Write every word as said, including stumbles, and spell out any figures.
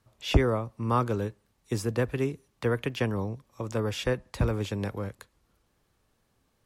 Shira Margalit is the Deputy Director General of the Reshet Television Network.